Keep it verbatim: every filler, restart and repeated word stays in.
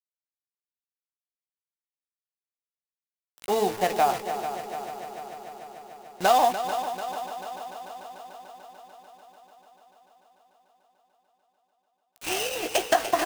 Uh, cerca. No. Esto está